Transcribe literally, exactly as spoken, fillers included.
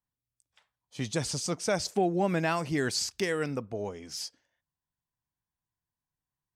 She's just a successful woman out here scaring the boys.